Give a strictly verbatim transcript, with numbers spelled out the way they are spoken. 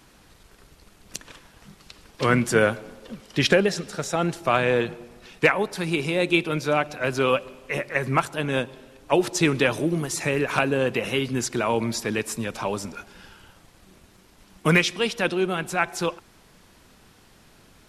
Und äh, die Stelle ist interessant, weil der Autor hierher geht und sagt, also er, er macht eine Aufzählung der Ruhmeshalle der Helden des Glaubens der letzten Jahrtausende. Und er spricht darüber und sagt so,